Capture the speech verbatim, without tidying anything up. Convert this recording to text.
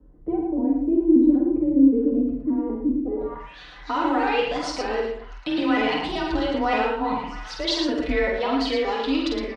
Therefore, seeing young cousin beginning to cry, he said, "Alright, let's go. Anyway, I can't play the way I want, especially with a pair of youngsters like you two."